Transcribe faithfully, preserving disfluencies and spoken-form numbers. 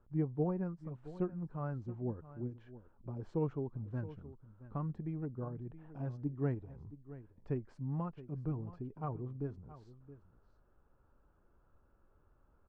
The avoidance of certain kinds of work which, by social convention, come to be regarded as degrading, takes much ability out of business.